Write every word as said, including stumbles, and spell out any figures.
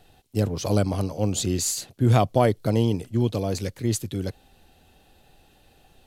Jerusalemhan on siis pyhä paikka niin juutalaisille kristityille